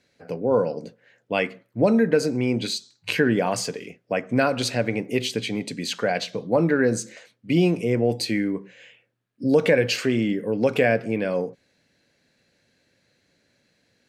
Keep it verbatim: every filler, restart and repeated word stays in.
the world, like wonder doesn't mean just curiosity, like not just having an itch that you need to be scratched, but wonder is being able to look at a tree or look at, you know,